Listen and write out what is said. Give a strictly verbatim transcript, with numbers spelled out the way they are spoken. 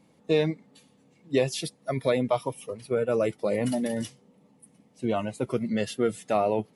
Um, yeah, it's just I'm playing back up front where I like playing, and um, to be honest, I couldn't miss with Darlow